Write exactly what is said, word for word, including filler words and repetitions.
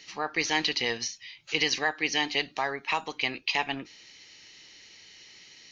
of Representatives, it is represented by Republican Kevin